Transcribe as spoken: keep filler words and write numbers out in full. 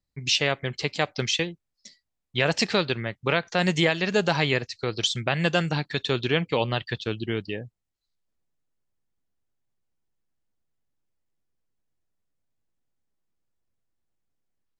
bir şey yapmıyorum. Tek yaptığım şey yaratık öldürmek. Bırak da hani diğerleri de daha yaratık öldürsün. Ben neden daha kötü öldürüyorum ki onlar kötü öldürüyor diye.